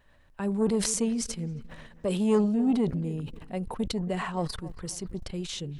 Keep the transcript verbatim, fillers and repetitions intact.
I would have seized him, but he eluded me and quitted the house with precipitation.